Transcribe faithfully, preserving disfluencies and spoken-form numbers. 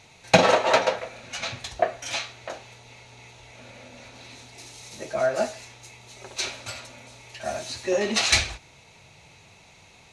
The garlic. Garlic's good.